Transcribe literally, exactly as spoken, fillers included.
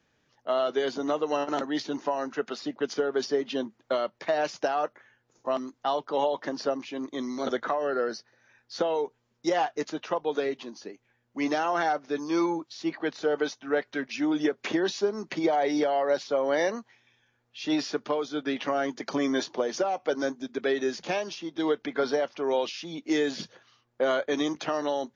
Uh, there's another one on a recent foreign trip. A Secret Service agent uh, passed out from alcohol consumption in one of the corridors. So, yeah, it's a troubled agency. We now have the new Secret Service Director, Julia Pearson, P I E R S O N. She's supposedly trying to clean this place up. And then the debate is, can she do it? Because, after all, she is uh, an internal